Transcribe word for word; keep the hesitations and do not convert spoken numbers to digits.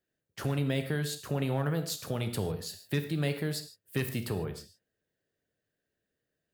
twenty makers, twenty ornaments, twenty toys. fifty makers, fifty toys.